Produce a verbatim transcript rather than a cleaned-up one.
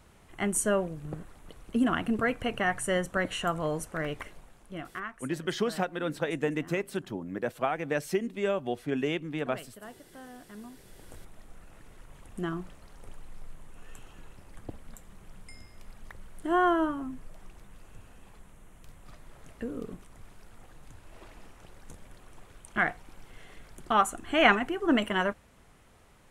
And so, you know, I can break pickaxes, break shovels, break, you know, axes. Und dieser Beschuss hat mit unserer Identität zu tun, mit der Frage, wer sind wir, wofür leben wir, was ist... Did I get the emerald? No. No. Ooh. All right. Awesome. Hey, I might be able to make another